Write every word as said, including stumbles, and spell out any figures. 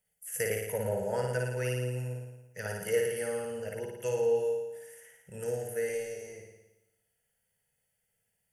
Series como Wonder Wing, Evangelion, Naruto, Nube,